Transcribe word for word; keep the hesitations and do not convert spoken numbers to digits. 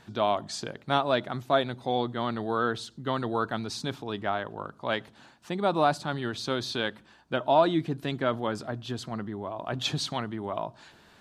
dog sick. Not like I'm fighting a cold, going to work, going to work, I'm the sniffly guy at work. Like, think about the last time you were so sick that all you could think of was, I just want to be well. I just want to be well.